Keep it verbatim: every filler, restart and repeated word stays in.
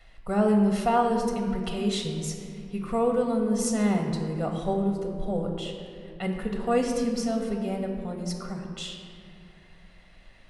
Growling the foulest imprecations, he crawled along the sand till he got hold of the porch and could hoist himself again upon his crutch.